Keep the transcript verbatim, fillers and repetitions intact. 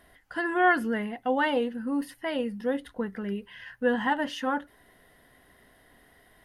Conversely, a wave whose phase drifts quickly will have a short